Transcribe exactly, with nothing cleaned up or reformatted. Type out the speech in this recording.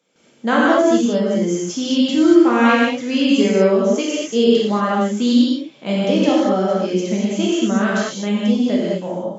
Number sequence is T two five three zero six eight one C and date of birth is twenty-sixth March nineteen thirty-four.